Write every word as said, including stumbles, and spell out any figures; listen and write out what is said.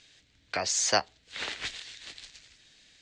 Ka sah.